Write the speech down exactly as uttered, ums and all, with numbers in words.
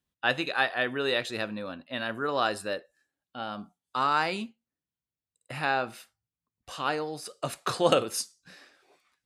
I think I, I really actually have a new one. And I realized that um, I have piles of clothes